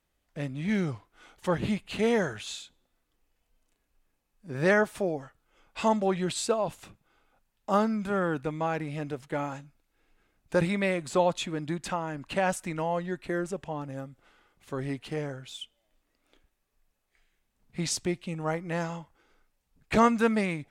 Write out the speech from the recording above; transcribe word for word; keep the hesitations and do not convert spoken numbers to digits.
and you, for He cares. Therefore, humble yourself under the mighty hand of God, that He may exalt you in due time, casting all your cares upon Him, for He cares. He's speaking right now. Come to me,